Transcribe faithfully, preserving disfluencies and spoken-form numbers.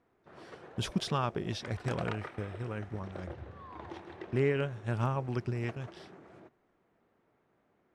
Dus goed slapen is echt heel erg, uh, heel erg belangrijk. Leren, herhaaldelijk leren.